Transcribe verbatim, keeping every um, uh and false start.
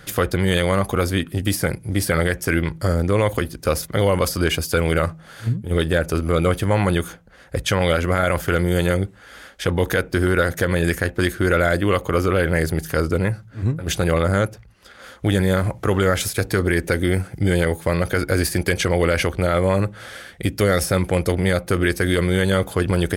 egyfajta műanyag van, akkor az viszony, viszonylag egyszerű dolog, hogy te azt megolvasztod, és aztán újra nyugodt gyártasz belőle. De hogyha van mondjuk egy csomagolásban háromféle műanyag, és abból kettő hőre keményedik, egy pedig hőre lágyul, akkor azzal elég nehéz mit kezdeni. Uh-huh. Nem is nagyon lehet. Ugyanilyen problémás az, hogyha több rétegű műanyagok vannak, ez, ez is szintén csomagolásoknál van. Itt olyan szempontok miatt több rétegű a műanyag, hogy mondjuk